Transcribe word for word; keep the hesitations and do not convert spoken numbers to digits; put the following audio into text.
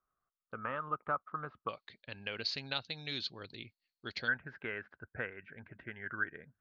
The man looked up from his book and, noticing nothing newsworthy, returned his gaze to the page and continued reading.